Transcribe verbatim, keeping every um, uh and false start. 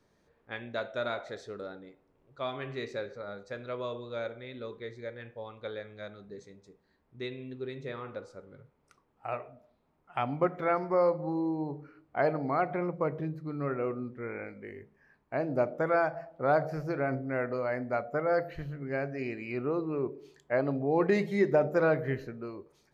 And దత్తరాక్షసుడు అని comment చేశారు చంద్రబాబు గారిని, లోకేష్ గారిని అండ్ పవన్ కళ్యాణ్ గారిని ఉద్దేశించి. దీని గురించి ఏమంటారు సార్ మీరు? అంబటి రాంబాబు ఆయన మాటలు పట్టించుకున్నాడు ఉంటాడండి. ఆయన దత్తరా రాక్షసుడు అంటున్నాడు. ఆయన దత్తరాక్షసుడు కాదు. ఈరోజు ఆయన మోడీకి దత్తరాక్షసుడు.